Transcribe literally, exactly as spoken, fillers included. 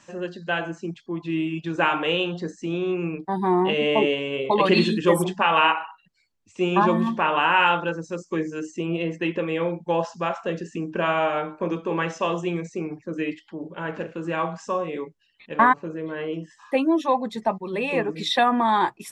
essas atividades, assim, tipo, de, de usar a mente, assim, Aham. Col- é, aquele Coloridas. jogo de palavras, sim, jogo de Ah, palavras, essas coisas, assim, esse daí também eu gosto bastante, assim, pra quando eu tô mais sozinho, assim, fazer, tipo, ah, quero fazer algo só eu. Aí eu ah, vou fazer mais tem um jogo de tabuleiro que coisa. chama